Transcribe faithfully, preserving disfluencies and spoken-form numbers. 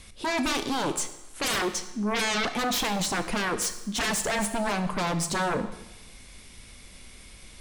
Here they eat, fight, grow, and change their coats, just as the young crabs do.